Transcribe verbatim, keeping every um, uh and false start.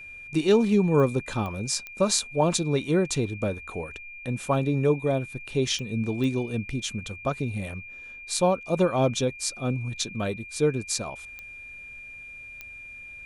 The ill humor of the Commons, thus wantonly irritated by the court, and finding no gratification in the legal impeachment of Buckingham, sought other objects on which it might exert itself.